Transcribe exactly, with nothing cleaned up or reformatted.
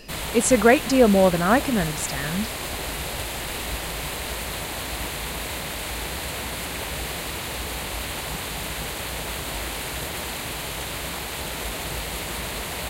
It's a great deal more than I can understand.